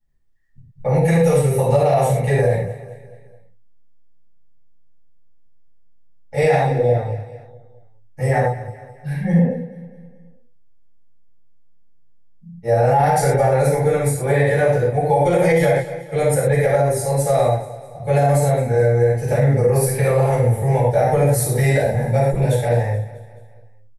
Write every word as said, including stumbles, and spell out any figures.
فممكن انت مش بتفضلها عشان كده يعني. ايه يا عم، ايه يا عم، ايه يا عم. يعني انا عكسك بقى، انا لازم اكلها مستويه كده وتتبوك، واكلها باي شكل، كلها مسبكه بقى بالصلصه، اكلها مثلا ب- بتتعمل بالرز كده ولحمه مفرومه وبتاع، كلها في السوتيه، لا بحبها بكل اشكالها يعني.